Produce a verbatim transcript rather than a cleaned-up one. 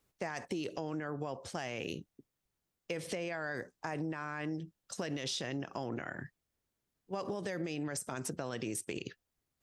that the owner will play if they are a non-clinician owner? What will their main responsibilities be?